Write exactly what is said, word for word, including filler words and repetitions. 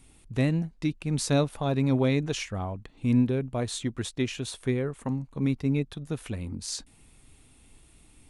Then Dick himself hiding away the shroud, hindered by superstitious fear from committing it to the flames.